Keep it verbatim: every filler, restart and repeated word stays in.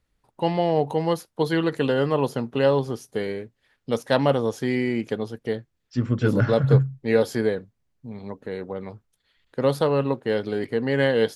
¿Cómo, cómo es posible que le den a los empleados este las cámaras así y que no sé qué Sí de funciona. sus laptops? Y yo así de, "Mm, ok, bueno, quiero saber lo que es". Le dije, mire,